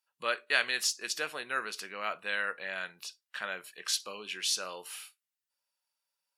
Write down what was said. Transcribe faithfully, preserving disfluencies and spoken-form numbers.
But yeah, I mean, it's it's definitely nervous to go out there and kind of expose yourself